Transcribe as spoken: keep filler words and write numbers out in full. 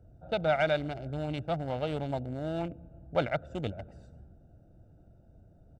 تبع على المأذون فهو غير مضمون، والعكس بالعكس.